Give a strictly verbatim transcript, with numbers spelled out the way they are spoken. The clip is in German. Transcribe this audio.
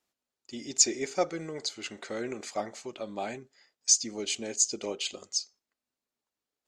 Die I C E-Verbindung zwischen Köln und Frankfurt am Main ist die wohl schnellste Deutschlands.